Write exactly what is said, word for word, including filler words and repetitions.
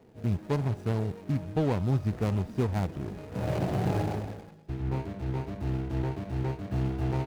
informação e boa música no seu rádio.